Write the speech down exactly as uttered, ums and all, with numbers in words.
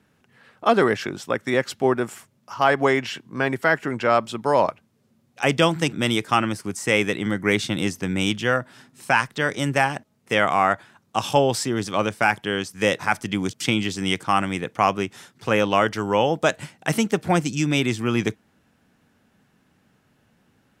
Other issues, like the export of high-wage manufacturing jobs abroad. I don't think many economists would say that immigration is the major factor in that. There are a whole series of other factors that have to do with changes in the economy that probably play a larger role. But I think the point that you made is really the